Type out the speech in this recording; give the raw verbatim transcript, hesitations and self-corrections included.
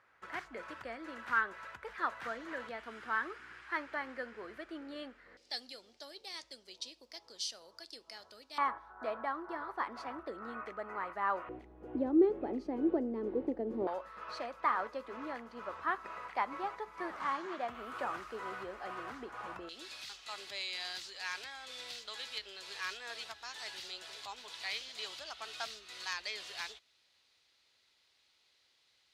Khách được thiết kế liên hoàn, kết hợp với lô gia thông thoáng, hoàn toàn gần gũi với thiên nhiên. Tận dụng tối đa từng vị trí của các cửa sổ có chiều cao tối đa để đón gió và ánh sáng tự nhiên từ bên ngoài vào. Gió mát và ánh sáng quanh năm của khu căn hộ sẽ tạo cho chủ nhân River Park cảm giác rất thư thái như đang hưởng trọn kỳ nghỉ dưỡng ở những biệt thự biển. Còn về dự án, đối với việc dự án River Park này thì mình cũng có một cái điều rất là quan tâm là đây là dự án